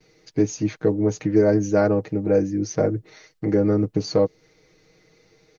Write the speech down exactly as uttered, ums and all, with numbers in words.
específica, algumas que viralizaram aqui no Brasil, sabe? Enganando o pessoal.